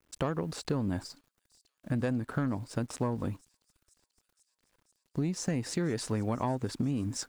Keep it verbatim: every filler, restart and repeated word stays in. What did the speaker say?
Startled stillness, and then the colonel said slowly, "Please say seriously what all this means."